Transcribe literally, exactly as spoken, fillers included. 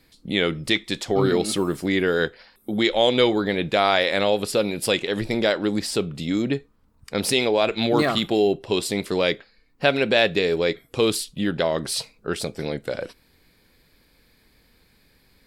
you know, dictatorial mm-hmm. sort of leader. We all know we're going to die. And all of a sudden, it's like everything got really subdued. I'm seeing a lot of more yeah. people posting for like, having a bad day, like post your dogs or something like that.